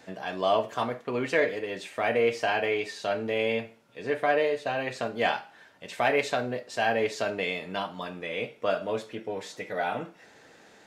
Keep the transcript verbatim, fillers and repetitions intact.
And I love Comicpalooza. It is Friday, Saturday, Sunday. Is it Friday, Saturday, Sunday? Yeah. It's Friday, Sunday, Saturday, Sunday, and not Monday. But most people stick around.